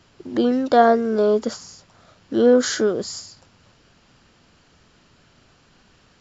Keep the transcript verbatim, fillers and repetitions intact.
Linda needs new shoes.